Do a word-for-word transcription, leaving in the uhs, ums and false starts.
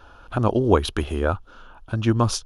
and I'll always be here, and you must